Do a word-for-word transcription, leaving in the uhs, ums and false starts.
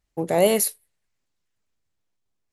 Nunca de eso.